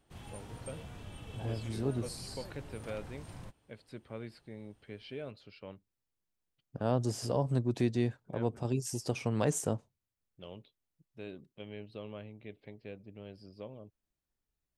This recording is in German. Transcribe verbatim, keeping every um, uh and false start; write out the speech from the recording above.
Hä, Das wieso? ist was ich Das, Bock hätte, wäre Ding, F C Paris gegen P S G anzuschauen. ja, das ist auch eine gute Idee. Ja. Aber Paris ist doch schon Meister. Na und? Der, wenn wir im Sommer hingehen, fängt ja die neue Saison an.